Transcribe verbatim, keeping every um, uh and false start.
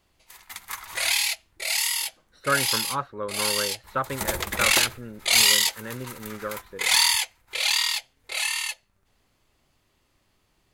Starting from Oslo, Norway, stopping at Southampton, England, and ending in New York City.